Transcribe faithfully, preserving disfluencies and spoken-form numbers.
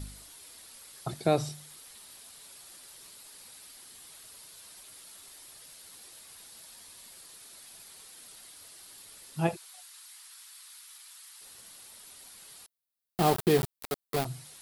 Ach krass. Hi. Ah, okay. Klar.